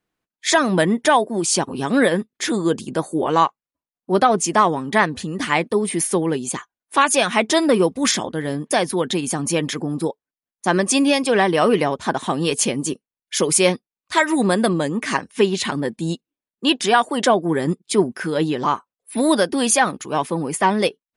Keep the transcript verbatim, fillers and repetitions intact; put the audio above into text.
上门照顾小洋人彻底的火了。我到几大网站平台都去搜了一下，发现还真的有不少的人在做这项兼职工作。咱们今天就来聊一聊它的行业前景。首先，它入门的门槛非常的低，你只要会照顾人就可以了。服务的对象主要分为三类，